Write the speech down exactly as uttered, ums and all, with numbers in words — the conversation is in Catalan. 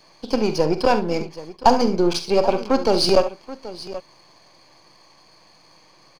s'utilitza habitualment en la indústria per protegir